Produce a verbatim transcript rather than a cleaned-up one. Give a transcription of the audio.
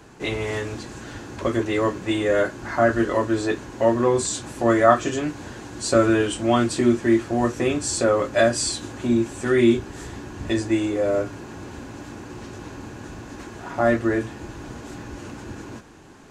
and look at the orb the uh, hybrid orbit orbitals for the oxygen. So there's one, two, three, four things. So S P three is the uh, hybrid